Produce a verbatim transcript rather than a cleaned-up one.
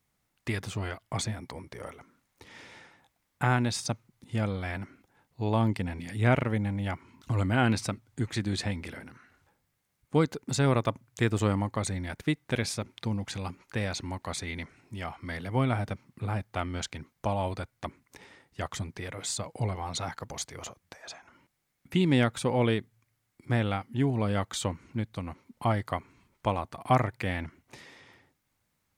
tietosuoja-asiantuntijoille. Äänessä jälleen Lankinen ja Järvinen ja olemme äänessä yksityishenkilöinä. Voit seurata Tietosuojamakasiinia Twitterissä tunnuksella T S Makasiini ja meille voi lähetä, lähettää myöskin palautetta jakson tiedoissa olevaan sähköpostiosoitteeseen. Viime jakso oli meillä juhlajakso, nyt on aika palata arkeen.